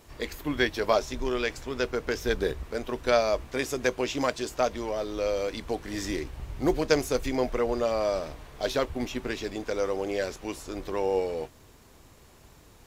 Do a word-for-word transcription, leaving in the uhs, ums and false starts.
exclude ceva, sigur îl exclude pe P S D, pentru că trebuie să depășim acest stadiu al uh, ipocriziei. Nu putem să fim împreună, așa cum și președintele României a spus, într-o